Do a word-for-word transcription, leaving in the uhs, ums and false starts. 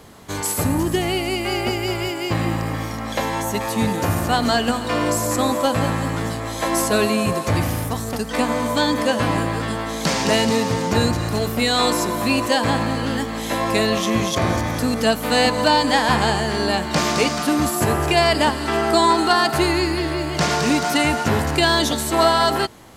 Soudée, c'est une femme allant sans peur, solide, plus forte qu'un vainqueur, pleine d'une confiance vitale qu'elle juge tout à fait banale. Et tout ce qu'elle a combattu, lutté pour qu'un jour soit venu.